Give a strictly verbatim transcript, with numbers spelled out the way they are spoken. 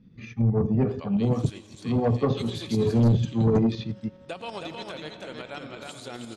D'abord, on débute avec euh, Madame Suzanne